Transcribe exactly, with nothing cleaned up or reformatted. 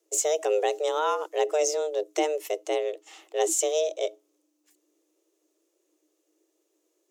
série comme Black Mirror, la cohésion de thèmes fait-elle la série est